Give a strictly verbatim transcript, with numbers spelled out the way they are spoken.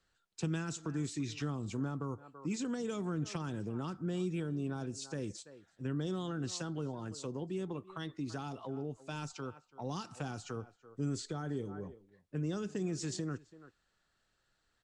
to mass produce these drones. Remember, these are made over in China. They're not made here in the United States. They're made on an assembly line, so they'll be able to crank these out a little faster, a lot faster than the Skydio will. And the other thing is this inter